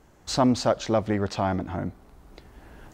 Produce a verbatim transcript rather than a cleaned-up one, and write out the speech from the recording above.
some such lovely retirement home.